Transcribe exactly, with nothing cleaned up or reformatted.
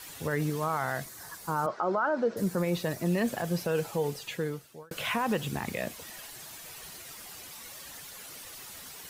where you are. Uh, a lot of this information in this episode holds true for cabbage maggot.